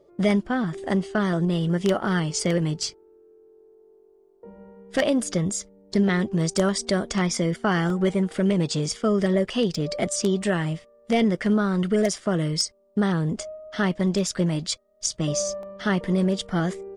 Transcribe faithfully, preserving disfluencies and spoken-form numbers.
then path and file name of your I S O image. For instance, to mount M O S D O S.iso file within From Images folder located at C drive, then the command will as follows: mount hyphen disk image space hyphen image path